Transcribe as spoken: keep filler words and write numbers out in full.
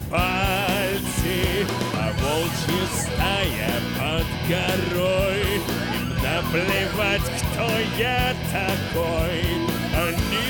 Пальцы, а волчья стая под горой. Им наплевать, кто я такой. Они